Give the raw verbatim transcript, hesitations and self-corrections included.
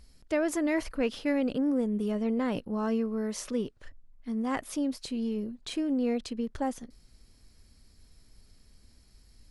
There was an earthquake here in England the other night while you were asleep, and that seems to you too near to be pleasant.